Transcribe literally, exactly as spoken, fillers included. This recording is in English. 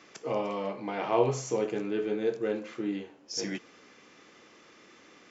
uh my house so I can live in it rent free and